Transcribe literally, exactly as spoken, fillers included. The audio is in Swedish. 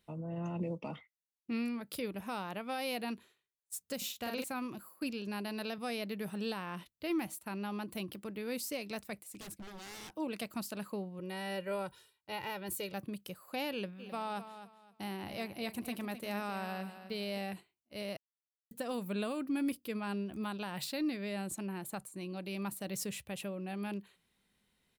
med allihopa. Mm, vad kul att höra. Vad är den största liksom, skillnaden eller vad är det du har lärt dig mest, Hanna, om man tänker på, du har ju seglat faktiskt i ganska många olika konstellationer och eh, även seglat mycket själv. Vad, eh, jag, jag kan tänka mig att det, har, det är eh, lite overload med mycket man, man lär sig nu i en sån här satsning och det är massa resurspersoner, men